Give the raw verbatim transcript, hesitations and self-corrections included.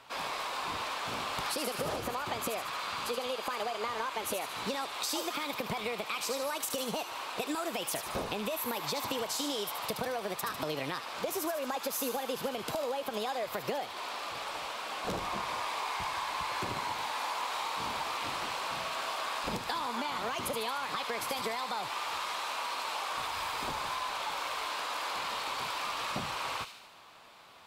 She's absorbing some offense here. She's going to need to find a way to mount an offense here. You know, she's the kind of competitor that actually likes getting hit. It motivates her. And this might just be what she needs to put her over the top, believe it or not. This is where we might just see one of these women pull away from the other for good. Oh, man, right to the arm. Hyperextend your elbow.